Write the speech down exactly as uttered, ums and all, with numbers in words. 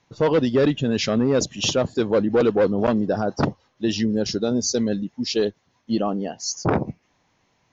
اتفاق دیگری که نشانه‌ای از پیشرفت والیبال بانوان می‌دهد، لژیونر شدن سه ملی‌پوش ایرانی است.